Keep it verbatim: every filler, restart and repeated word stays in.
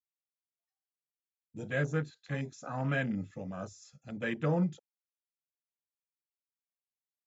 The desert takes our men from us, and they don't